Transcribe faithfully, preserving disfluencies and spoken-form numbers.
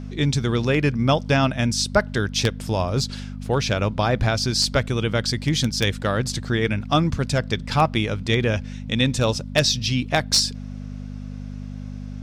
into the related Meltdown and Spectre chip flaws. Foreshadow bypasses speculative execution safeguards to create an unprotected copy of data in Intel's S G X